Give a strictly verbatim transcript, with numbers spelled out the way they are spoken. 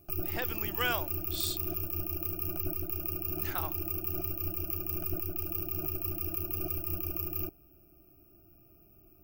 heavenly realms. Now,